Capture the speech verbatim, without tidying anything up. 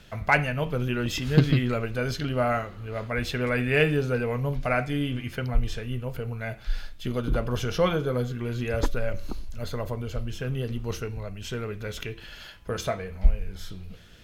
campanya, no?, per dir-ho així, i la veritat és que li va, li va aparèixer bé la idea i des de llavors no hem parat i, i fem la missa allí, no? Fem una xicoteta processó des de l'església hasta, hasta la font de Sant Vicent i allí pues, fem la missa i la veritat és que però està bé, no? És,